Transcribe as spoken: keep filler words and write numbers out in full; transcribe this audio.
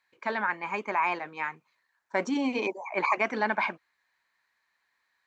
بيتكلم عن نهاية العالم يعني، فدي الحاجات اللي أنا باحب